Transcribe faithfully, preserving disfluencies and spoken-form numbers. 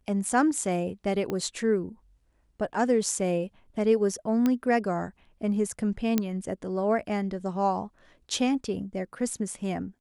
And some say that it was true, but others say that it was only Gregor and his companions at the lower end of the hall chanting their Christmas hymn.